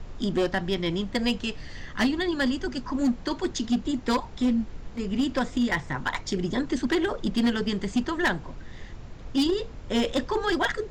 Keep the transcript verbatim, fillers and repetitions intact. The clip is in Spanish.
y veo también en internet que hay un animalito que es como un topo chiquitito, que es negrito así, azabache, brillante su pelo, y tiene los dientecitos blancos. Y eh, es como igual que un